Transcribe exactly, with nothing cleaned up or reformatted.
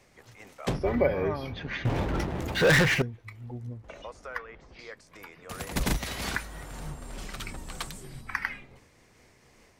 Somebody is. Hostile H G X D in your area.